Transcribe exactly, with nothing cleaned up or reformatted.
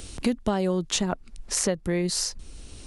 "Goodbye, old chap," said Bruce.